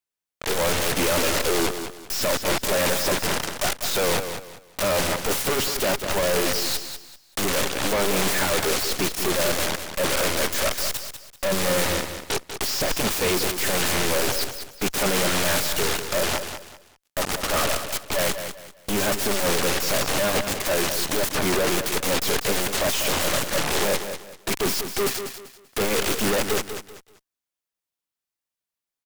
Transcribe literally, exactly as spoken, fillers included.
or maybe on an old cell phone plan or something like that. So um, the first step was, you know, learning how to speak to them and earn their trust. And then the second phase of training was becoming a master of, of the product. Right? You have to know it inside and out because you have to be ready to answer any question that might come your way. Because if, they, if you end up